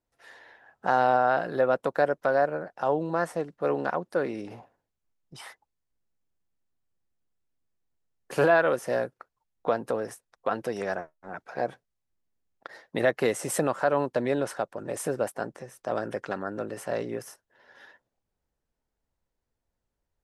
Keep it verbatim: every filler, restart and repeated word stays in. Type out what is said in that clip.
Ah, le va a tocar pagar aún más el, por un auto y claro, o sea, ¿cuánto es, cuánto llegarán a pagar? Mira que sí se enojaron también los japoneses bastante, estaban reclamándoles a ellos.